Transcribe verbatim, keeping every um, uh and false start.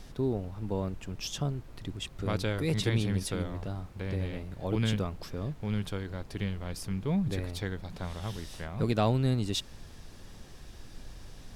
도 한번 좀 추천드리고 싶은 맞아요. 꽤 재미있는 책입니다. 네, 어렵지도 오늘, 않고요. 오늘 저희가 드릴 말씀도 네. 이제 그 책을 바탕으로 하고 있고요. 여기 나오는 이제